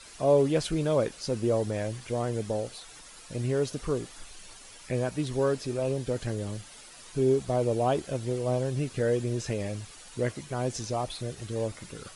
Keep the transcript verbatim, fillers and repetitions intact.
"Oh, yes, we know it," said the old man, drawing the bolts, "and here is the proof." And at these words he led in D'Artagnan, who, by the light of the lantern he carried in his hand, recognized his obstinate interlocutor.